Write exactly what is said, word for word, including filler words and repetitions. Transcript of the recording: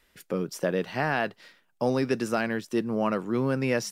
lifeboats that it had, only the designers didn't want to ruin the aesthetic